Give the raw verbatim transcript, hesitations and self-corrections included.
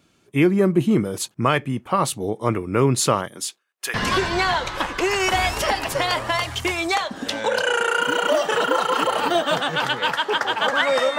Alien behemoths might be possible under known science.